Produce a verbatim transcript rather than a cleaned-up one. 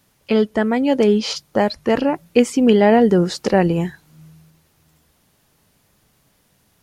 El tamaño de Ishtar Terra es similar al de Australia.